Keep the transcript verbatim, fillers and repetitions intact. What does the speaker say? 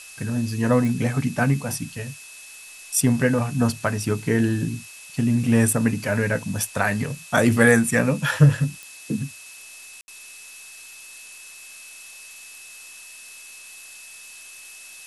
que nos enseñaron un inglés británico, así que siempre nos, nos pareció que el, que el inglés americano era como extraño, a diferencia, ¿no?